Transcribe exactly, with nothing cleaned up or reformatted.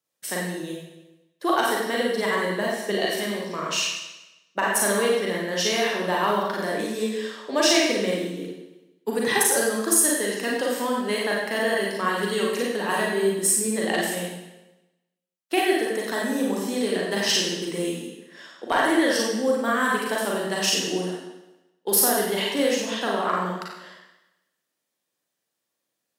فنية. توقفت ميلودي عن البث بالألفين واثناشر بعد سنوات من النجاح ودعاوى قضائية ومشاكل مالية، وبتحس إنه قصة الكنتوفون ذاتها تكررت مع الفيديو كليب العربي بسنين الألفين. كانت التقنية مثيرة للدهشة بالبداية، وبعدين الجمهور ما عاد اكتفى بالدهشة الأولى وصار بيحتاج محتوى أعمق.